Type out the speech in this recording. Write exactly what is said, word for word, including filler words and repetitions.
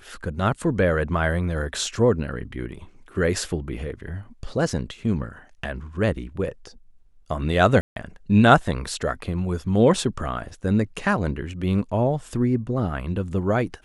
could not forbear admiring their extraordinary beauty, graceful behavior, pleasant humor, and ready wit. On the other hand, nothing struck him with more surprise than the Callenders being all three blind of the right